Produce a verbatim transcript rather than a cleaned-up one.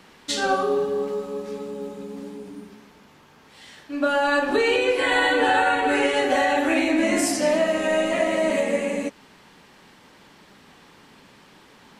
But we can learn with every mistake.